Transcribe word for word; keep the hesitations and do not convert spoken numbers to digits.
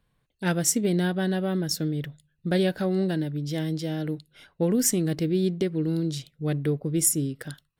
Abasibe n'abaana b'amasomero balya kawunga na bijanjaalo oluusi nga tebiyidde bulungi wadde okubisiika.